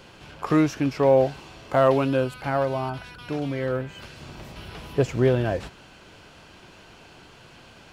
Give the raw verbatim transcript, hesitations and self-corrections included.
Cruise control, power windows, power locks, dual mirrors. Just really nice.